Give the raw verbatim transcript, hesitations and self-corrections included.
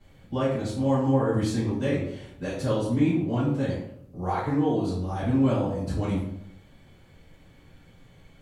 liking us more and more every single day. That tells me one thing. Rock and roll is alive and well in twenty